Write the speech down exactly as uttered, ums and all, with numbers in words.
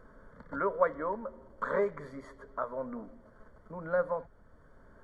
Le royaume préexiste avant nous. Nous ne l'inventons pas.